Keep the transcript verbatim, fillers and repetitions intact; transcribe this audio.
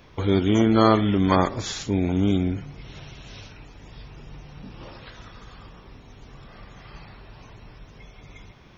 الطاهرين المعصومين